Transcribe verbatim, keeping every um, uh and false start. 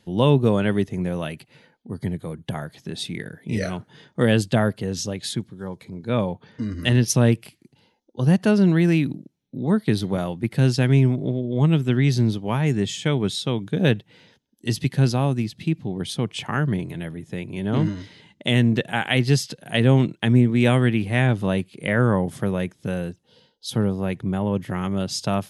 logo and everything, they're like, we're going to go dark this year, you yeah. know, or as dark as like Supergirl can go. Mm-hmm. And it's like, well, that doesn't really work as well because, I mean, one of the reasons why this show was so good is because all of these people were so charming and everything, you know? Mm-hmm. And I just, I don't, I mean, we already have like Arrow for like the sort of like melodrama stuff.